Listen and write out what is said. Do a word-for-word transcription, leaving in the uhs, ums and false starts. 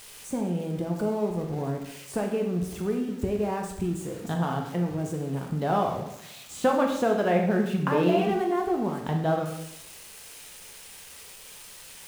Say, and don't go overboard. So I gave him three big-ass pieces, uh-huh. and it wasn't enough. No. So much so that I heard you made... I made him another one. Another...